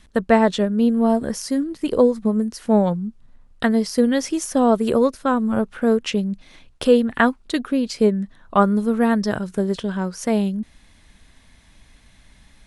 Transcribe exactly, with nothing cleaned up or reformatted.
The badger meanwhile assumed the old woman's form, and as soon as he saw the old farmer approaching, came out to greet him on the veranda of the little house, saying,